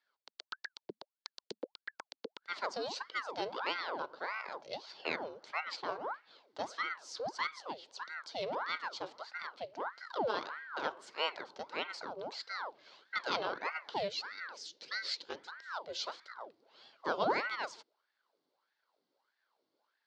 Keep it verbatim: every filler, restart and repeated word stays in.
Also ich lese dann die Meldung nochmal und ich kann vorschlagen, dass wir zusätzlich zu den Themen der wirtschaftlichen Entwicklung immer im Jahrzehnt auf der Tagesordnung stehen, mit einer europäischen Industriestrategie beschäftigen. Warum wir das